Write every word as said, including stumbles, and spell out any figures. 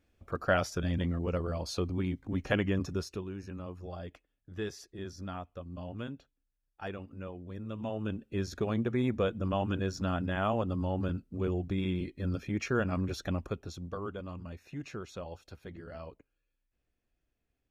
procrastinating or whatever else. So we, we kind of get into this delusion of like, this is not the moment. I don't know when the moment is going to be, but the moment is not now, and the moment will be in the future. And I'm just going to put this burden on my future self to figure out